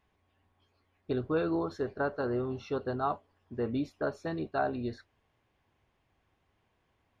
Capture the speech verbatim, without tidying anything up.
El juego se trata de un shoot 'em up de vista cenital y escudo.